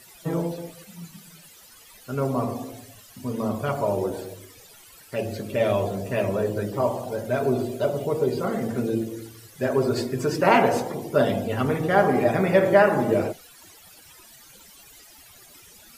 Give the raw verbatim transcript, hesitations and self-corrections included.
I know my when my papa was had some cows and cattle, they they talked that that was that was what they sang because it, that was a it's a status thing. You know, how many cattle you got? How many head of cattle you got?